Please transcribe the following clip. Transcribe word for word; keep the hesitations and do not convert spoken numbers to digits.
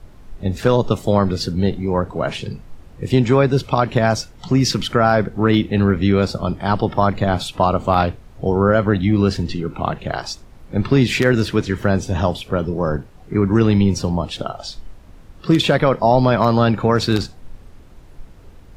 and fill out the form to submit your question. If you enjoyed this podcast, please subscribe, rate, and review us on Apple Podcasts, Spotify, or wherever you listen to your podcast. And please share this with your friends to help spread the word. It would really mean so much to us. Please check out all my online courses